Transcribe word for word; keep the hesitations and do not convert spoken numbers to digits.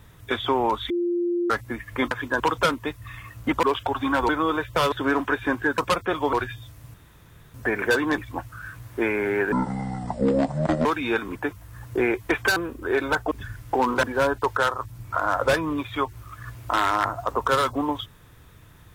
Eso sí es una característica importante, y por los coordinadores del Estado estuvieron presentes de parte del gobernador del gabinete mismo, eh, del y el M I T E, eh, están en la, con la idea de tocar, a dar inicio a, a tocar algunos